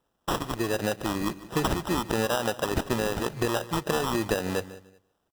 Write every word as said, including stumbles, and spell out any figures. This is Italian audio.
alternativi sostituite nelle rame palestine della ipervigende.